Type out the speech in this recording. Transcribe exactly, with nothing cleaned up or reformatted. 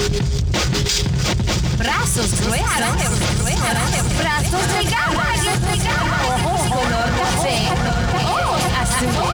Brazos gruesos, brazos de garra, ojos color café, ojos azules.